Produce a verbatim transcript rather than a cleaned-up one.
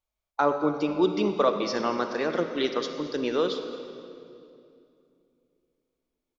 El contingut d'impropis en el material recollit als contenidors